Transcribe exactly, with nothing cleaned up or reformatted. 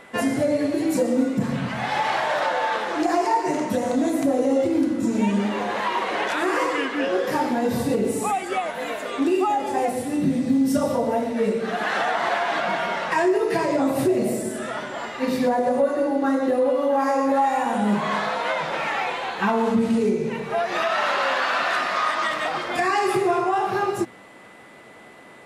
If you are the only woman in the whole wide world, I will be here. Guys, you are welcome to